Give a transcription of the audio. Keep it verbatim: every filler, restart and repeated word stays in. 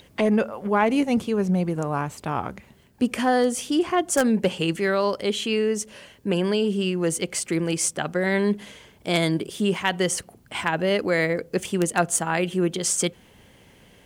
And why do you think he was maybe the last dog? Because he had some behavioral issues. Mainly, he was extremely stubborn, and he had this habit where if he was outside, he would just sit.